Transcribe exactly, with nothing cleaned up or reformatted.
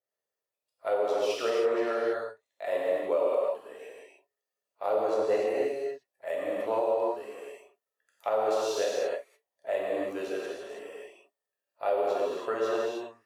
I was a stranger, and you welcomed me. I was naked, and you clothed me. I was sick, and you visited me. I was in prison,